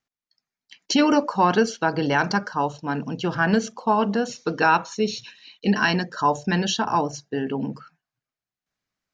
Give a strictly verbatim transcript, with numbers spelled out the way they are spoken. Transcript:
Theodor Cordes war gelernter Kaufmann und Johannes Cordes begab sich in eine kaufmännische Ausbildung.